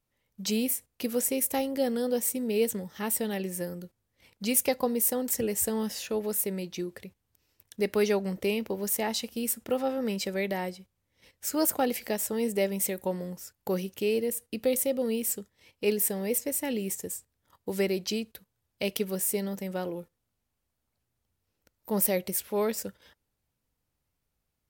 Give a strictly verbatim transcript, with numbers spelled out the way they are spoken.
Diz que você está enganando a si mesmo, racionalizando. Diz que a comissão de seleção achou você medíocre. Depois de algum tempo, você acha que isso provavelmente é verdade. Suas qualificações devem ser comuns, corriqueiras, e percebam isso, eles são especialistas. O veredito é que você não tem valor. Com certo esforço,